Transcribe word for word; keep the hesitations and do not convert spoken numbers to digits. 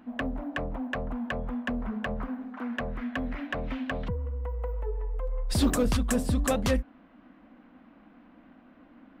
Сука, сука, сука, блядь.